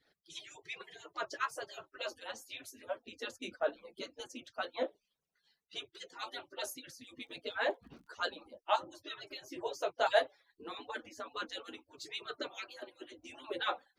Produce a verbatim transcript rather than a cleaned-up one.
UP में जो है पचास हजार प्लस जो है सीट्स जो है टीचर्स की खाली है। कितने सीट खाली है? Fifty thousand plus seats UP में क्या है? खाली है। अब उस पे वैकेंसी हो सकता है नवंबर दिसंबर जनवरी कुछ भी मतलब आगे आने वाले दिनों में ना